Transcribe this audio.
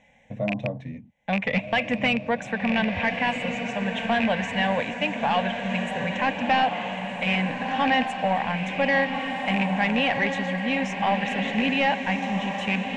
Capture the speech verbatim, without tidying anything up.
if I don't talk to you. Okay. I'd like to thank Brooks for coming on the podcast. This was so much fun. Let us know what you think about all the different things that we talked about in the comments or on Twitter. And you can find me at Rachel's Reviews, all over social media, iTunes, YouTube,